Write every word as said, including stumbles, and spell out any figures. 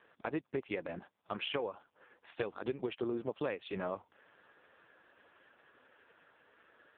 I did pity her then, I'm sure. Still, I didn't wish to lose my place, you know.